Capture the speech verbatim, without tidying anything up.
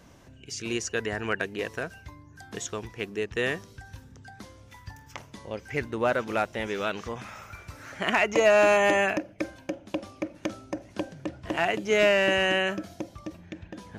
इसलिए इसका ध्यान भटक गया था। तो इसको हम फेंक देते हैं और फिर दोबारा बुलाते हैं विवान को। आजा आजा।